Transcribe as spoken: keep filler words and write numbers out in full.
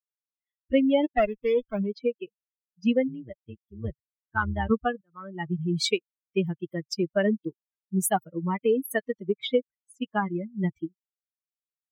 Premier પેરેટે કહે છે કે જીવનની વધતી કિંમત કામદારો પર દબાણ લાવી રહી છે. તે હકીકત છે, પરંતુ મુસાફરો માટે સતત વિક્ષેપ સ્વીકાર્ય નથી.